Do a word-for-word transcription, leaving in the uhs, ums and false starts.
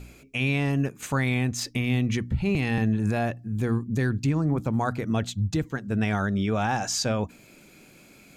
and France and Japan that they're they're dealing with the market much different than they are in the U S. So